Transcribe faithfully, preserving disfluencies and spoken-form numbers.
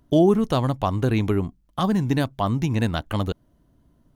ഓരോ തവണ പന്തെറിയുമ്പഴും അവനെന്തിനാ പന്തിങ്ങനെ നക്കണത്?